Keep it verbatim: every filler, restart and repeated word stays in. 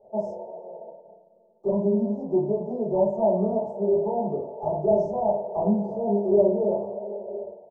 Quand des milliers de bébés et d'enfants meurent sous les bombes à Gaza, en Ukraine et ailleurs,